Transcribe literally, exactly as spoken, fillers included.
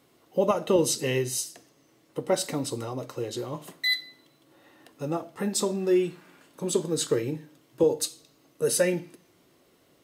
What that does is, if I press cancel now, that clears it off. Then that prints on the, comes up on the screen, but the same